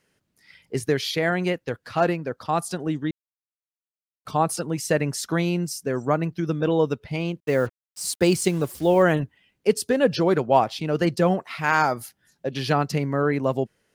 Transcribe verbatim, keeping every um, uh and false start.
is they're sharing it, they're cutting, they're constantly re- constantly setting screens, they're running through the middle of the paint, they're spacing the floor, and it's been a joy to watch. You know, they don't have a DeJounte Murray level